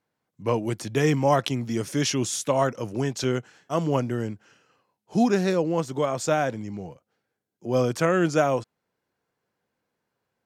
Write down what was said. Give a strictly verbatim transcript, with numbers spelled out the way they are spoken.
But with today marking the official start of winter, I'm wondering, who the hell wants to go outside anymore? Well, it turns out